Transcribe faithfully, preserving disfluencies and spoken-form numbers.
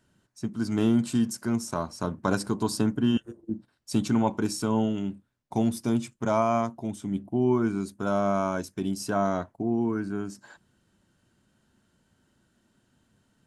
simplesmente descansar, sabe? Parece que eu tô sempre sentindo uma pressão constante para consumir coisas, para experienciar coisas.